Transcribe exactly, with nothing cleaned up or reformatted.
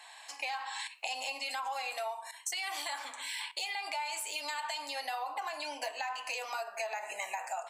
Kaya eng-eng din ako eh, no? So yan lang. Yan lang guys, ingatan nyo na huwag naman yung lagi kayong mag-lagi ng lagaw.